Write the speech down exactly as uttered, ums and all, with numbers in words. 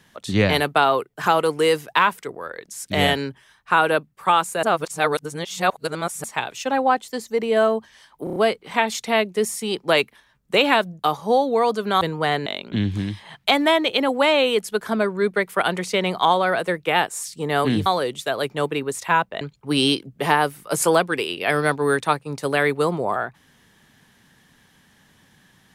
yeah. and about how to live afterwards yeah. and how to process. Should I watch this video? What hashtag this scene? Like, they have a whole world of knowledge in winning. Mm-hmm. And then, in a way, it's become a rubric for understanding all our other guests, you know, mm. knowledge that, like, nobody was tapping. We have a celebrity. I remember we were talking to Larry Wilmore